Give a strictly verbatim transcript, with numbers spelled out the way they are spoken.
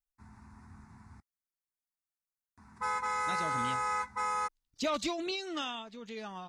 那叫什么呀？叫救命啊！就这样啊。